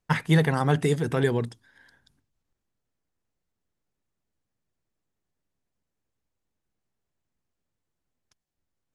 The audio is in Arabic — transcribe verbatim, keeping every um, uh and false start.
احكي لك انا عملت ايه في ايطاليا برضو.